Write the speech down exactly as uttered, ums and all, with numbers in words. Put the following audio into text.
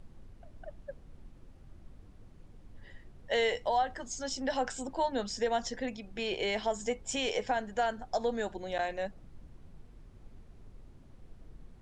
Eee, o arkadaşına şimdi haksızlık olmuyor mu? Süleyman Çakır gibi bir e, Hazreti Efendi'den alamıyor bunu yani.